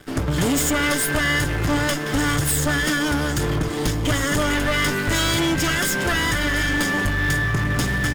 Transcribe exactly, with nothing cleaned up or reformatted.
He says that put that sound got everything just right.